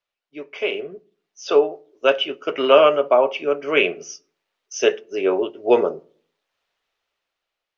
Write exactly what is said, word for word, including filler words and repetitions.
"You came so that you could learn about your dreams," said the old woman.